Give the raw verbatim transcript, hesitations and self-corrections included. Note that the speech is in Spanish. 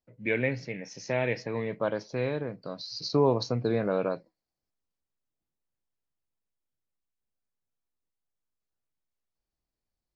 violencia innecesaria, según mi parecer, entonces estuvo bastante bien, la verdad.